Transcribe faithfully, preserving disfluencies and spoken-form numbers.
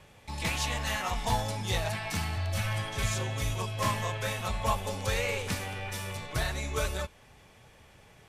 Vacation and a home, yeah. Just so we were brought up in a proper way. Granny with the